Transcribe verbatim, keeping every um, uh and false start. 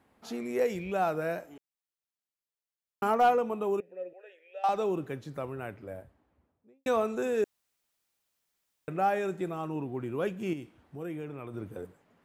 ஆட்சியிலேயே இல்லாத நாடாளுமன்ற உறுப்பினர் கூட இல்லாத ஒரு கட்சி தமிழ்நாட்டில் நீங்க வந்து ரெண்டாயிரத்தி நானூறு கோடி ரூபாய்க்கு முறைகேடு நடந்திருக்காது.